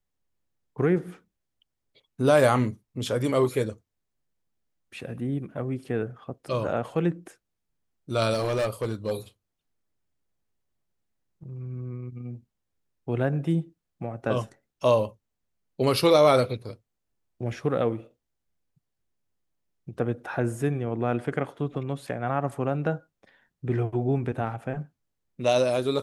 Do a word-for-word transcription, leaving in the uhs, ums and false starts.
كرويف. لا يا عم، مش قديم قوي كده. مش قديم قوي كده، خط اه. ده خلت. لا لا، ولا خالد برضه. مم، هولندي معتزل. اه. اه. ومشهور قوي على فكرة. ومشهور قوي. انت بتحزني والله، على فكرة خطوط النص يعني انا اعرف هولندا بالهجوم بتاعها، فاهم. لا لا، عايز اقول